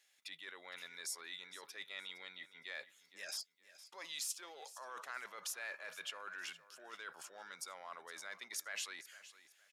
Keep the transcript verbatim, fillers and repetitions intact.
to get a win in this league, and you'll take any win you can get. Yes. But you still are kind of upset at the Chargers for their performance in a lot of ways, and I think especially